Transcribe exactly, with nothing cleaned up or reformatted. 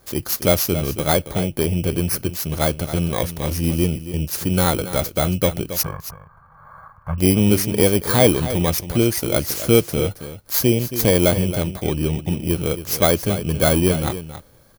X-Klasse nur drei Punkte hinter den Spitzenreiterinnen aus Brasilien ins Finale, das dann doppelt zählt. Dagegen müssen Erik Heil und Thomas Plösel als Vierte zehn Zähler hinterm Podium um ihre zweite Medaille nach